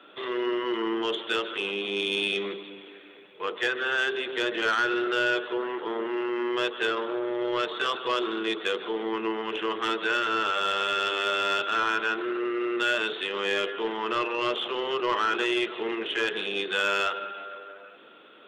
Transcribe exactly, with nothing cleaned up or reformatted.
مستقيم وكذلك جعلناكم أمة وسطا لتكونوا شهداء على الناس ويكون الرسول عليكم شهيدا